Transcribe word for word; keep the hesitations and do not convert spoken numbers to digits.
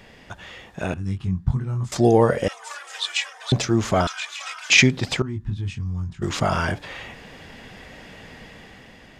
Uh, they can put it on the floor and one through five. Shoot the three, position one through five.